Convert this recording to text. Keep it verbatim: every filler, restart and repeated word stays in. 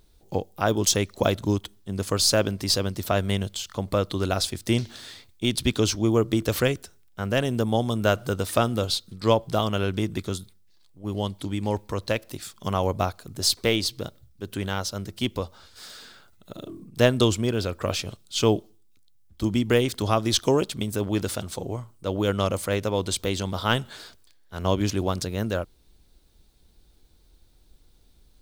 or I will say quite good in the first seventy, seventy-five minutes compared to the last fifteen, it's because we were a bit afraid. And then in the moment that the defenders dropped down a little bit because we want to be more protective on our back, the space be- between us and the keeper, uh, then those meters are crucial. So to be brave, to have this courage, means that we defend forward, that we are not afraid about the space on behind. And obviously, once again, there are